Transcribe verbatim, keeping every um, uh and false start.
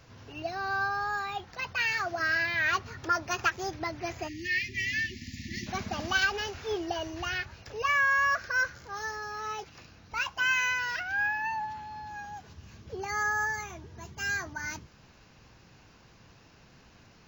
Lord, katawan, magkasakit, magkasalanan, magkasalanan ilala. Lord, patawad. Lord, patawad.